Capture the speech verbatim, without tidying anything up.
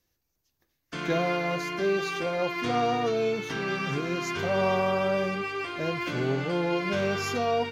Justice shall flourish in his time, and fullness of